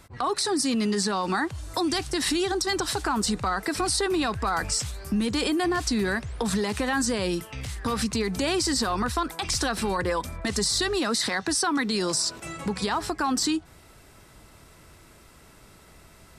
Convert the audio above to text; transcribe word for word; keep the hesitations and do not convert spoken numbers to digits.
Ook zo'n zin in de zomer? Ontdek de vierentwintig vakantieparken van Summio Parks. Midden in de natuur of lekker aan zee. Profiteer deze zomer van extra voordeel met de Summio Scherpe Summerdeals. Boek jouw vakantie